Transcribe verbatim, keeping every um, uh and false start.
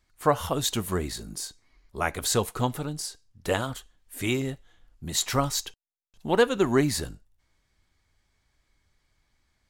for a host of reasons. Lack of self-confidence, doubt, fear, mistrust, whatever the reason.